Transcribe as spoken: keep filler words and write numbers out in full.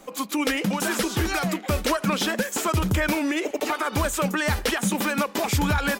Tout tourner, bosser sous Bible, toute notre droite loché, sans doute qu'elle nous mit. Ou pas ta doigt semblé à pièce souffler dans poche ou râler